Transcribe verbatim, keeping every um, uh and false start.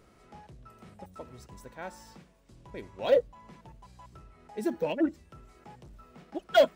What the fuck was Instacast? Wait, what? Is it bugged? What the